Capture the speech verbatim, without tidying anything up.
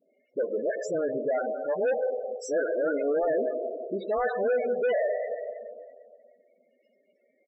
So the next time he got in trouble, instead of running away, he starts playing dead.